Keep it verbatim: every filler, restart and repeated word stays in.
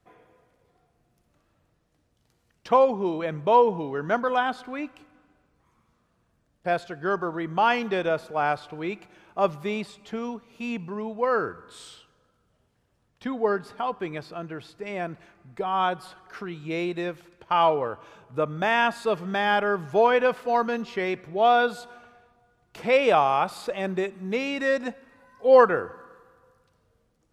Tohu and bohu. Remember last week? Pastor Gerber reminded us last week of these two Hebrew words. Two words helping us understand God's creative power. The mass of matter, void of form and shape, was chaos, and it needed order.